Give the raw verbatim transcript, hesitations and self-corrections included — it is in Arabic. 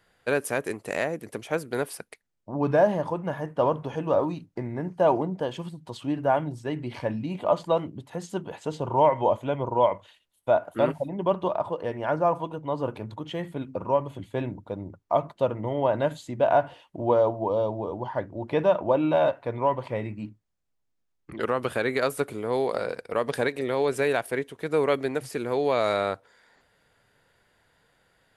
ثلاث ساعات انت قاعد انت مش حاسس بنفسك. وده هياخدنا حته برضه حلوه قوي، ان انت وانت شفت التصوير ده عامل ازاي بيخليك اصلا بتحس باحساس الرعب وافلام الرعب. ف... فانا امم خليني برضه أخد، يعني عايز اعرف وجهه نظرك، انت كنت شايف ال- الرعب في الفيلم كان اكتر ان هو نفسي بقى و... و... و... وحاج... وكده، ولا كان رعب خارجي؟ رعب خارجي قصدك، اللي هو آه، رعب خارجي اللي هو زي العفاريت وكده، ورعب النفسي اللي هو